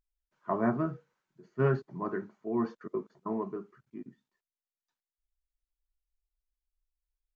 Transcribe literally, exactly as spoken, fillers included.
However, the first modern four-stroke snowmobile produced.